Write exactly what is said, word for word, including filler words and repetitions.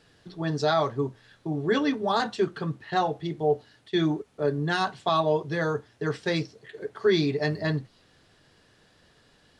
wins out, who who really want to compel people to uh, not follow their their faith creed, and and